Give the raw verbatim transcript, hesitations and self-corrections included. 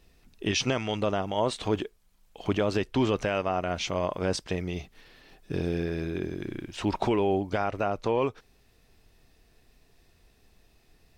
és nem mondanám azt, hogy, hogy az egy túlzott elvárás a veszprémi ö, szurkoló gárdától.